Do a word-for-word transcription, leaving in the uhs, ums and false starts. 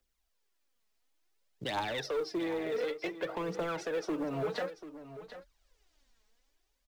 Ya, eso sí, este joven sabe hacer eso con muchas, con muchas.